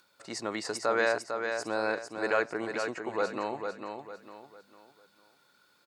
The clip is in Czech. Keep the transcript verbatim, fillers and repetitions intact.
V té nové sestavě jsme vydali první písničku v lednu.